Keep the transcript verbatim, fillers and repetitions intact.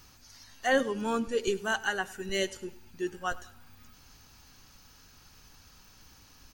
Elle remonte et va à la fenêtre de droite.